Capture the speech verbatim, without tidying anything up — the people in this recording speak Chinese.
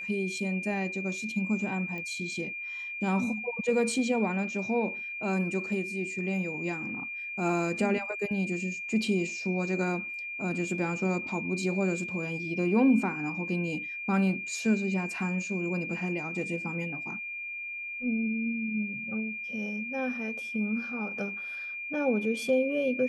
可以先在这个视听课去安排器械，然后嗯这个器械完了之后，呃，你就可以自己去练有氧了。呃，教练会跟你就是具体说这个，呃，就是比方说跑步机或者是椭圆仪的用法，然后给你帮你设置一下参数，如果你不太了解这方面的话。嗯，OK，那还挺好的。那我就先约一个